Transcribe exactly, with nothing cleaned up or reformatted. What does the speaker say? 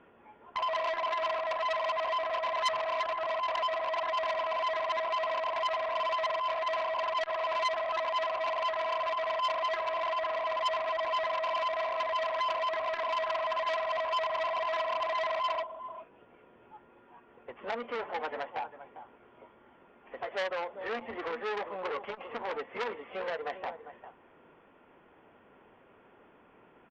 津波警報が出ました。先ほどじゅういちじごじゅうごふんごろ近畿地方で強い地震がありました。